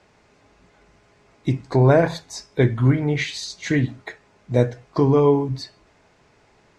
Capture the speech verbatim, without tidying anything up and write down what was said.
It left a greenish streak that glowed.